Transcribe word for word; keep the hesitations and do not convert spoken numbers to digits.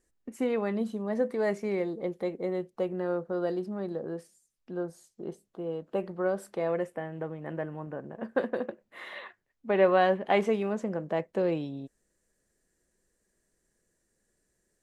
Sí, buenísimo. Eso te iba a decir, el, el, tec- el tecnofeudalismo y los, los este, tech bros que ahora están dominando el mundo, ¿no? Pero va, ahí seguimos en contacto y